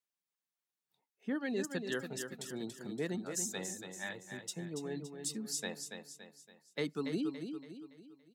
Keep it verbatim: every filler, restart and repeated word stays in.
Herein is the difference between committing a sin and continuing to sin. A believer